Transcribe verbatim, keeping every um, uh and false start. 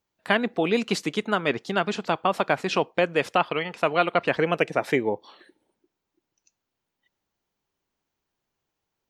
κάνει πολύ ελκυστική την Αμερική να πεις ότι θα πάω, θα καθίσω πέντε εφτά χρόνια και θα βγάλω κάποια χρήματα και θα φύγω.